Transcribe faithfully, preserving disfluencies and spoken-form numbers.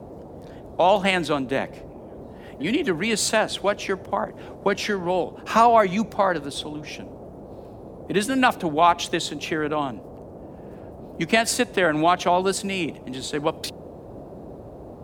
All hands on deck. You need to reassess what's your part, what's your role, how are you part of the solution? It isn't enough to watch this and cheer it on. You can't sit there and watch all this need and just say, well,